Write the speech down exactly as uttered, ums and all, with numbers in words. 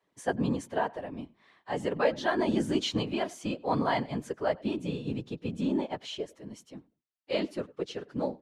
с администраторами азербайджаноязычной версии онлайн-энциклопедии и википедийной общественности. Эльтюрк подчеркнул,